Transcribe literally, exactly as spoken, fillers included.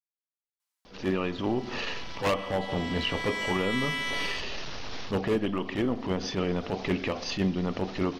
des réseaux. Pour la France, donc bien sûr pas de problème. Donc elle est débloquée, donc vous pouvez insérer n'importe quelle carte SIM de n'importe quel opérateur.